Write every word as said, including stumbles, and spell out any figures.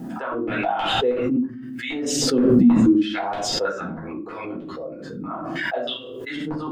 darüber nachdenken, wie es zu diesem Staatsversagen kommen konnte. Also ich versuche